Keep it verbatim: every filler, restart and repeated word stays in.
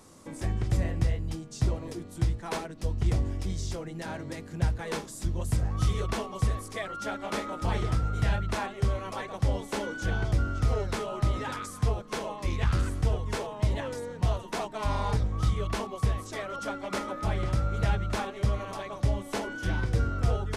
千年に一度の移り変わる時を一緒になるべく仲良く過ごす。火を灯せつけろチャカメカファイヤー、稲光のようなマイクロフォンソルジャー。東京リラックス東京リラックス東京リラックスマザーファカー。火を灯せつけろチャカメカファイヤー、稲光のようなマイクロフォンソルジャー。東